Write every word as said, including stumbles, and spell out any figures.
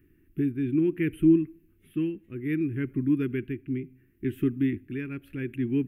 There is no capsule, so again have to do the betectomy. It should be clear up slightly. Go